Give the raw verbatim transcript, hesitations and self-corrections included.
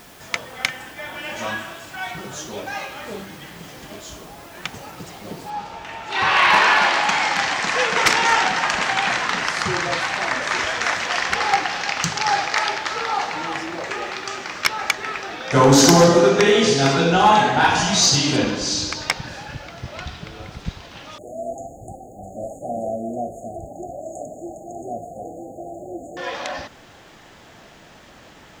Good score. Good score. Goal scorer for the Bees, number nine, Matthew Stevens.